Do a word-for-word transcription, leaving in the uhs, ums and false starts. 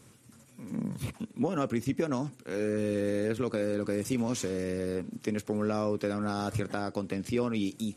Bueno, al principio no. Eh, es lo que lo que decimos. Eh, tienes por un lado, te da una cierta contención y, y